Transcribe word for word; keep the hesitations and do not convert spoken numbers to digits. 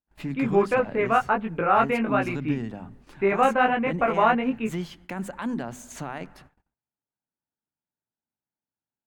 ਕਿ ਹੋਟਲ ਸੇਵਾ ਅੱਜ ਡਰਾ ਦੇਣ ਵਾਲੀ ਸੀ। ਸੇਵਾਦਾਰਾਂ ਨੇ ਪਰਵਾਹ ਨਹੀਂ ਕੀਤੀ।